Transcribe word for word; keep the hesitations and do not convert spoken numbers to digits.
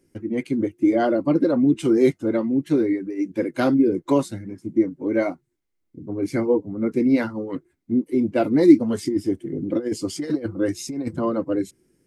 tenías que investigar. Aparte era mucho de esto, era mucho de, de intercambio de cosas en ese tiempo. Era, como decías vos, como no tenías como internet y como decís, este, en redes sociales recién estaban apareciendo.